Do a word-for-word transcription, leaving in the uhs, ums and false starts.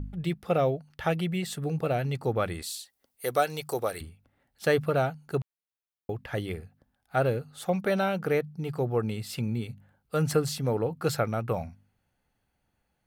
द्वीपफोराव थागिबि सुबुंफोरा निक'बारीस, एबा निक'बारी, जायफोरा गोबां द्वीपफोराव थायो आरो शम्पेना ग्रेट निक'बरनि सिंनि ओनसोलसिमावल' गोसारना दं।